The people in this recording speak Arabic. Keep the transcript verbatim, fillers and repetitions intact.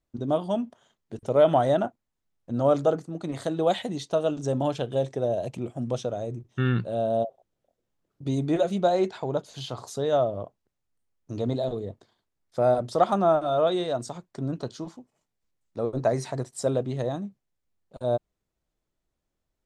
دماغهم بطريقه معينه، ان هو لدرجه ممكن يخلي واحد يشتغل زي ما هو شغال كده اكل لحوم بشر عادي. امم آه بي- بيبقى فيه بقى ايه تحولات في الشخصيه جميل قوي يعني. فبصراحه انا رايي انصحك ان انت تشوفه لو انت عايز حاجه تتسلى بيها يعني.